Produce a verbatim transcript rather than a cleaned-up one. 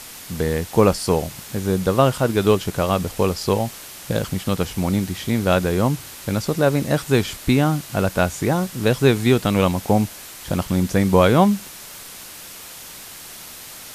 בכל עשור. איזה דבר אחד גדול שקרה בכל עשור, בערך משנות ה-שמונים תשעים ועד היום, לנסות להבין איך זה השפיע על התעשייה, ואיך זה הביא אותנו למקום שאנחנו נמצאים בו היום.